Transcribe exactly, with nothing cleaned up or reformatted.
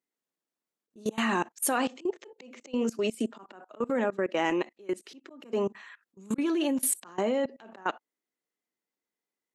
Yeah. So I think the big things we see pop up over and over again is people getting really inspired about